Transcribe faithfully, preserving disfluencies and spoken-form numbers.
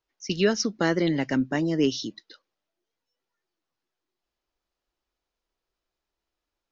Siguió a su padre en la campaña de Egipto.